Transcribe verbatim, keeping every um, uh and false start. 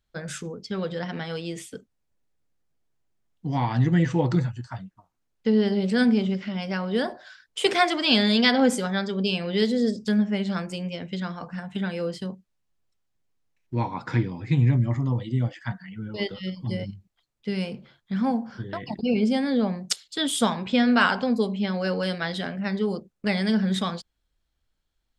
本书，其实我觉得还蛮有意思。哇，你这么一说，我更想去看一看。对对对，真的可以去看一下。我觉得去看这部电影的人应该都会喜欢上这部电影。我觉得这是真的非常经典，非常好看，非常优秀。哇，可以哦，听你这描述，那我一定要去看看，因为我对的，对对嗯，对，然后，然后对，感觉有一些那种就是爽片吧，动作片，我也我也蛮喜欢看，就我我感觉那个很爽。